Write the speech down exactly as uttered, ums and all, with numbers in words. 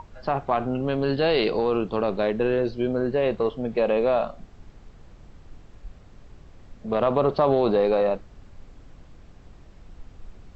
अच्छा पार्टनर में मिल जाए और थोड़ा गाइडेंस भी मिल जाए तो उसमें क्या रहेगा, बराबर सा वो हो जाएगा यार।